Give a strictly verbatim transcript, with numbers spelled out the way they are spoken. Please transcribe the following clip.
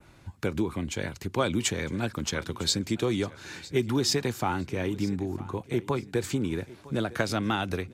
per due concerti, poi a Lucerna, il concerto che ho sentito io, e due sere fa anche a Edimburgo, e poi per finire nella casa madre